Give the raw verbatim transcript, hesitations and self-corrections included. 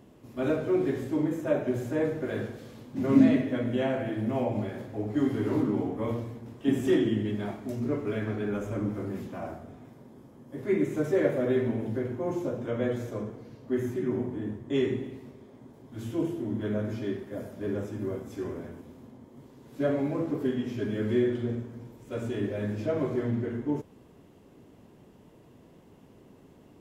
Ma d'altronde il suo messaggio è sempre: non è cambiare il nome o chiudere un luogo che si elimina un problema della salute mentale. E quindi stasera faremo un percorso attraverso questi luoghi e il suo studio e la ricerca della situazione. Siamo molto felici di averle stasera e diciamo che è un percorso